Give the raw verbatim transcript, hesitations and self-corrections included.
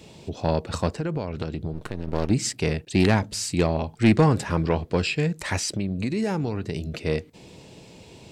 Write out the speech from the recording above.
ها به خاطر بارداری ممکنه با ریسک ریلپس یا ریباند همراه باشه، تصمیم گیری در مورد اینکه